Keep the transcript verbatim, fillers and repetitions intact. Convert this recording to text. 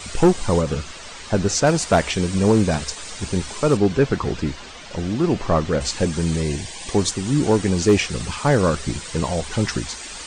Pope, however, had the satisfaction of knowing that, with incredible difficulty, a little progress had been made towards the reorganization of the hierarchy in all countries.